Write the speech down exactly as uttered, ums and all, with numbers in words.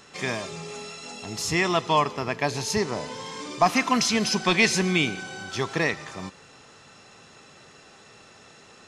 que, en ser a la porta de casa seva, va fer com si ensopegués amb mi, jo crec.